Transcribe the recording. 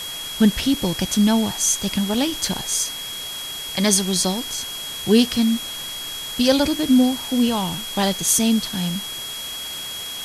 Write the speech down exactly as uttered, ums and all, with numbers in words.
When people get to know us, they can relate to us. And as a result, we can be a little bit more who we are, while at the same time